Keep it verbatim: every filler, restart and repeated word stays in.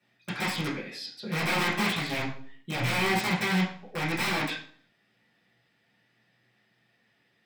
a customer base. So everybody approaches you, you value something or you don't,